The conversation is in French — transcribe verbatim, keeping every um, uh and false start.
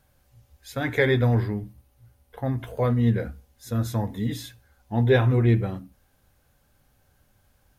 cinq allée d'Anjou, trente-trois mille cinq cent dix Andernos-les-Bains